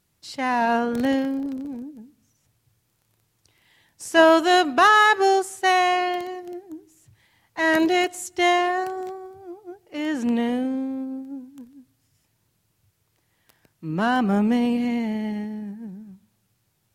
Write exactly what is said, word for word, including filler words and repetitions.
shall lose. So the Bible says, and it still is news. Mama may have